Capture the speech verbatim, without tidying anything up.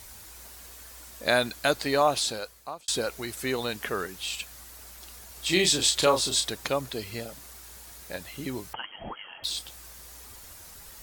And at the offset, offset, we feel encouraged. Jesus tells us to come to him, and he will be blessed.